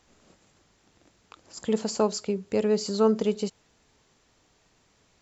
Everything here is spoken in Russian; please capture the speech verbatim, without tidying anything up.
склифосовский первый сезон третья серия